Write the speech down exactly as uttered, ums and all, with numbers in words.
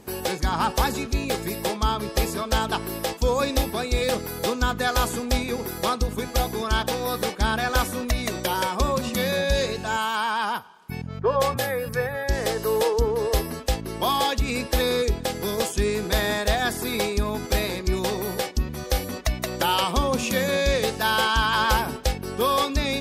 Três garrafas de vinho, ficou mal intencionada. Foi no banheiro, do nada ela sumiu. Quando fui procurar com outro cara, ela sumiu. Tá rocheda, tô nem vendo. Pode crer, você merece um prêmio. Tá rocheda, tô nem